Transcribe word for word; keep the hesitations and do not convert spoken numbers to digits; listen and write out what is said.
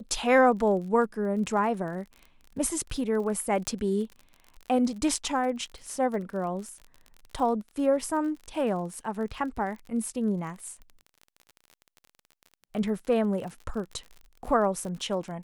terrible worker and driver, Missus Peter was said to be, and discharged servant girls told fearsome tales of her temper and stinginess, and her family of pert, quarrelsome children.